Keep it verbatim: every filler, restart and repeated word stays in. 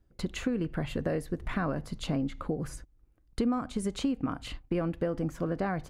to truly pressure those with power to change course. Do marches achieve much beyond building solidarity?